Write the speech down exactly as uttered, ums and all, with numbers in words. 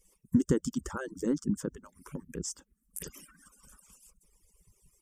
mit der digitalen Welt in Verbindung gekommen bist?